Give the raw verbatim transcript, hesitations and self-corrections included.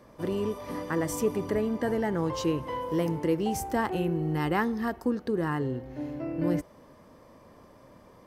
abril a las siete y treinta de la noche, la entrevista en Naranja Cultural. Nuestra